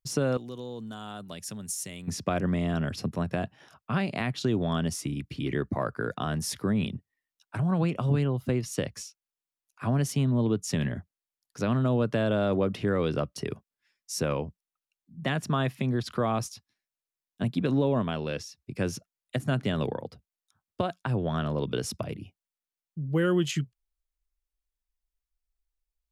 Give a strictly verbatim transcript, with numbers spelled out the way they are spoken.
just a little nod, like someone saying Spider-Man or something like that. I actually want to see Peter Parker on screen. I don't want to wait all the way till Phase Six. I want to see him a little bit sooner because I want to know what that uh, webbed hero is up to. So that's my fingers crossed. And I keep it lower on my list because it's not the end of the world. But I want a little bit of Spidey. Where would you